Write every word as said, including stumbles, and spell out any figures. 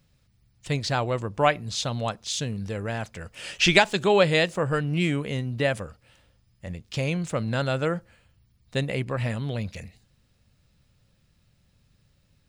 Things, however, brightened somewhat soon thereafter. She got the go-ahead for her new endeavor, and it came from none other than Abraham Lincoln.